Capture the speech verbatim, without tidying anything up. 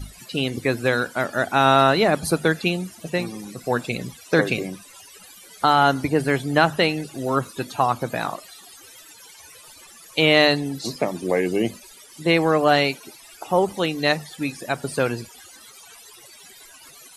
thirteen because they're uh, uh yeah episode thirteen I think mm. or fourteen thirteen. thirteen um because there's nothing worth to talk about, and that sounds lazy. They were like, hopefully next week's episode is